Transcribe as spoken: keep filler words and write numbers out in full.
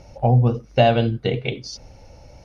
over seven decades.